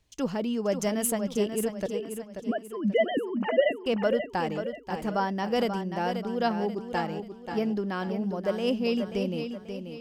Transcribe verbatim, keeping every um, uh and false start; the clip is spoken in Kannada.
ಹರಿಯುವ ಜನಸಂಖ್ಯೆ ಇರುತ್ತದೆ ಬರುತ್ತಾರೆ ಅಥವಾ ನಗರದಿಂದ ದೂರ ಹೋಗುತ್ತಾರೆ ಎಂದು ನಾನು ಮೊದಲೇ ಹೇಳಿದ್ದೇನೆ.